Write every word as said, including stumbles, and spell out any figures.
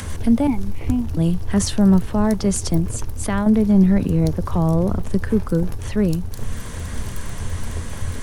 And then, faintly, as from a far distance, sounded in her ear the call of the cuckoo. Three.